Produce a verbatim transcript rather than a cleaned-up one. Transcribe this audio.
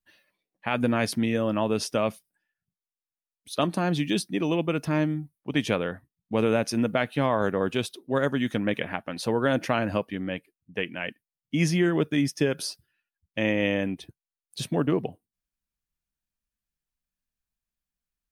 had the nice meal and all this stuff. Sometimes you just need a little bit of time with each other, whether that's in the backyard or just wherever you can make it happen. So we're going to try and help you make date night easier with these tips and just more doable.